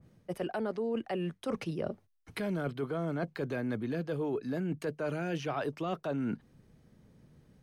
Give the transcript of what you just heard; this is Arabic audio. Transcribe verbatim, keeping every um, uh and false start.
الأناضول التركية. كان أردوغان أكد أن بلاده لن تتراجع إطلاقا